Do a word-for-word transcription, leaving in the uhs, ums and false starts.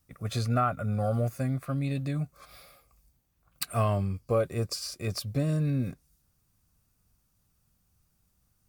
which is not a normal thing for me to do. Um, but it's it's been